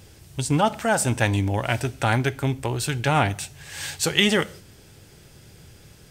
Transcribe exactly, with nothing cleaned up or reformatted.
was not present anymore at the time the composer died. So either